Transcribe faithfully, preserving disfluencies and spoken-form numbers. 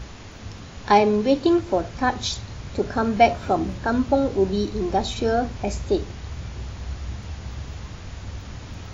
I'm waiting for Taj to come back from Kampong Ubi Industrial Estate.